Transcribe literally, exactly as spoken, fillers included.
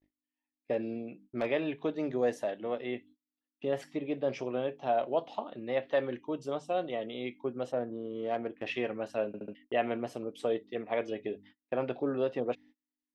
كان مجال الكودينج واسع، اللي هو إيه، في ناس كتير جدًا شغلانتها واضحة إن هي بتعمل كودز مثلًا، يعني إيه كود مثلًا يعمل كاشير مثلًا، يعمل مثلًا ويب سايت، يعمل حاجات زي كده، الكلام ده كله دلوقتي ما بقاش